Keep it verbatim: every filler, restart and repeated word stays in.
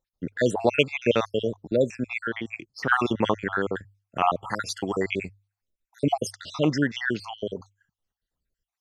As a lot of you know, legendary Charlie Munger uh, passed away, almost one hundred years old.